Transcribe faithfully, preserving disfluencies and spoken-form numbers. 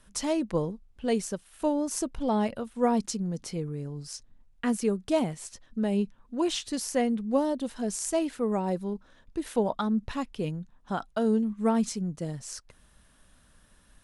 Table, place a full supply of writing materials, as your guest may wish to send word of her safe arrival before unpacking her own writing desk.